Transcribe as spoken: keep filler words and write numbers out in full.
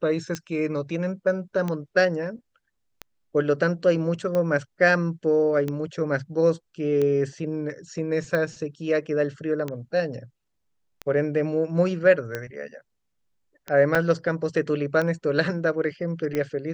países que no tienen tanta montaña, por lo tanto hay mucho más campo, hay mucho más bosque, sin, sin esa sequía que da el frío de la montaña. Por ende, mu- muy, verde, diría yo. Además, los campos de tulipanes de Holanda, por ejemplo, iría feliz.